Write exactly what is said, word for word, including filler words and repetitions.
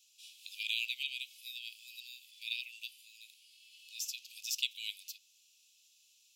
വരാറുണ്ട്. Just just keep going.